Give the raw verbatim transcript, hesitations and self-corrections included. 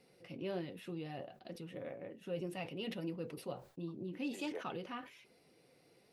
肯定数学就是数学竞赛肯定成绩会不错。你你可以先考虑他